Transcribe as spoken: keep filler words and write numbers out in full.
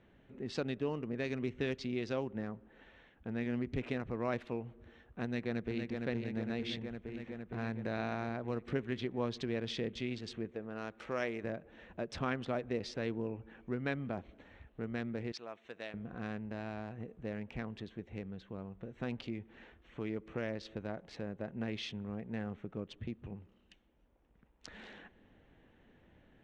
It suddenly dawned on me, they're going to be thirty years old now, and they're going to be picking up a rifle, and they're going to be they're defending the nation. And uh, what a privilege it was to be able to share Jesus with them. And I pray that at times like this, they will remember, remember his love for them and uh, their encounters with him as well. But thank you for your prayers for that uh, that nation right now, for God's people.